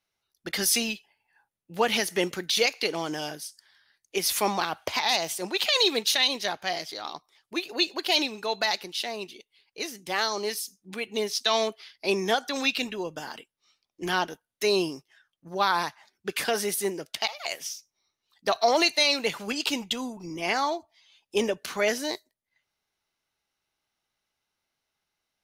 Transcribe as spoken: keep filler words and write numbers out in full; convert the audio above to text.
Because see, what has been projected on us is from our past, and we can't even change our past, y'all. We, we, we can't even go back and change it. It's down, it's written in stone. Ain't nothing we can do about it. Not a thing. Why? Because it's in the past. The only thing that we can do now in the present